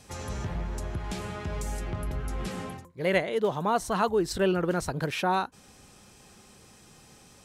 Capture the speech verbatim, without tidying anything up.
ಗೆಳೆಯರೆ, ಇದು ಹಮಾಸ್ ಹಾಗೂ ಇಸ್ರೇಲ್ ನಡುವಿನ ಸಂಘರ್ಷ